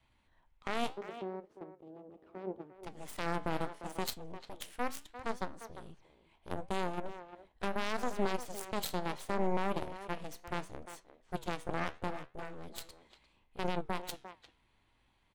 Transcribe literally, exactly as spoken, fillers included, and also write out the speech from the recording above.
I am observing in the conduct of the celebrated physician which first puzzles me, and then arouses my suspicion of some motive for his presence, which has not been acknowledged, and in which